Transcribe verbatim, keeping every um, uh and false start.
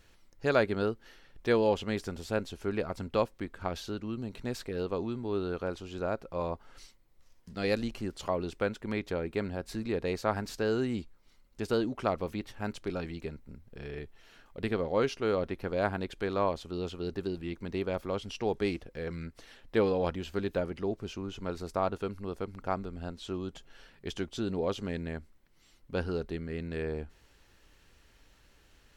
heller ikke med. Derudover så mest interessant selvfølgelig, Artem Dovbyk har siddet ude med en knæskade, var ude mod Real Sociedad, og når jeg lige kiggede travlede spanske medier igennem her tidligere i dag, så er han stadig, det er stadig uklart, hvorvidt han spiller i weekenden. Øh, og det kan være røgslør, og det kan være, at han ikke spiller, og så videre, og så videre, det ved vi ikke, men det er i hvert fald også en stor bet. Øhm, derudover har de jo selvfølgelig David Lopez ude, som altså startede femten ud af femten kampe, men han så ud et, et stykke tid nu også med en, øh, hvad hedder det, med en, øh,